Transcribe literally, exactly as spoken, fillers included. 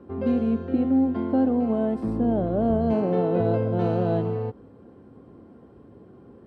diri pinuh karumasan